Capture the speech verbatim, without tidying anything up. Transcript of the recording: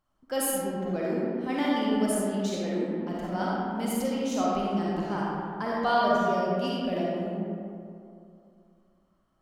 ಕಸ್ ಗುಂಪುಗಳು, ಹಣ ನೀಡುವ ಸಮೀಕ್ಷೆಗಳು ಅಥವಾ ಮಿಸ್ಟರಿ ಶಾಪಿಂಗ್‌ನಂತಹ ಅಲ್ಪಾವಧಿಯ ಗಿಗ್‌ಗಳನ್ನು